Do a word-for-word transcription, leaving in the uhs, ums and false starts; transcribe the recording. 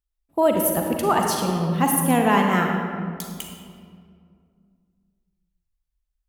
ko da suka fito a cikin hasken rana.